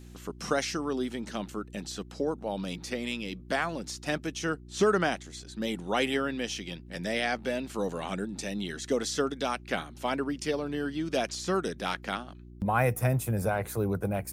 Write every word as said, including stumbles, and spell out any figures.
for pressure relieving comfort and support while maintaining a balanced temperature. Serta mattresses, made right here in Michigan, and they have been for over one hundred ten years. Go to Serta dot com. Find a retailer near you. That's Serta dot com. My attention is actually with the next